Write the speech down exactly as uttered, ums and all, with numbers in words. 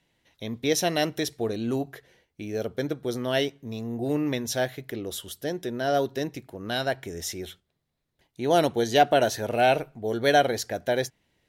empiezan antes por el look y de repente pues no hay ningún mensaje que lo sustente, nada auténtico, nada que decir. Y bueno, pues ya para cerrar, volver a rescatar